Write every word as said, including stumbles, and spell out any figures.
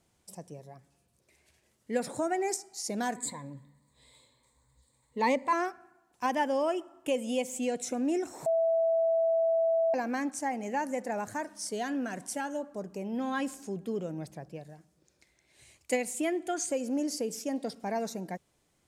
esta tierra. Los jóvenes se marchan. La EPA ha dado hoy que dieciocho mil jóvenes de La Mancha en edad de trabajar se han marchado porque no hay futuro en nuestra tierra. trescientos seis mil seiscientos parados en Cataluña.